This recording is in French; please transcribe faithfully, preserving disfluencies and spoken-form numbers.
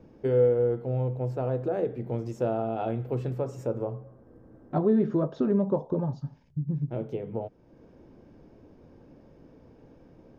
Euh, qu'on qu'on s'arrête là et puis qu'on se dise ça à une prochaine fois si ça te va. Ah oui, oui, il faut absolument qu'on recommence. Ok, bon.